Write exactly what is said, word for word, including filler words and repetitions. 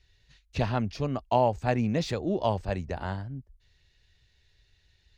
که همچون آفرینش او آفریده اند؟